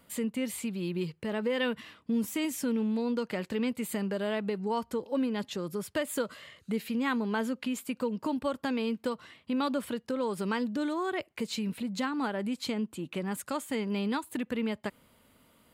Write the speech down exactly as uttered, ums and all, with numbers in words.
sentirsi vivi, per avere un senso in un mondo che altrimenti sembrerebbe vuoto o minaccioso. Spesso definiamo masochistico un comportamento in modo frettoloso, ma il dolore che ci infliggiamo ha radici antiche, nascoste nei nostri primi attacchi